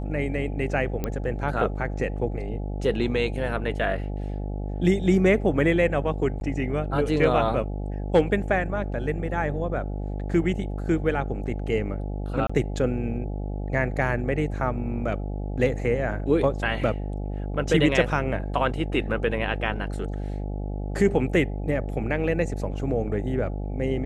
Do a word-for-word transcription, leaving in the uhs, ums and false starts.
ในในในใจผมมันจะเป็นภาคหกภาคเจ็ดพวกนี้เจ็ดรีเมคใช่ไหมครับในใจรีรีเมคผมไม่ได้เล่นเอาว่าคุณจริงๆว่าเชื่อป่ะแบบผมเป็นแฟนมากแต่เล่นไม่ได้เพราะว่าแบบคือวิธีคือเวลาผมติดเกมอ่ะมันติดจนงานการไม่ได้ทำแบบเละเทะอ่ะเพราะแบบมันชีวิตจะพังอ่ะตอนที่ติดมันเป็นยังไงอาการหนักสุดคือผมติดเนี่ยผมนั่งเล่นได้สิบสองชั่วโมงโดยที่แบบไม่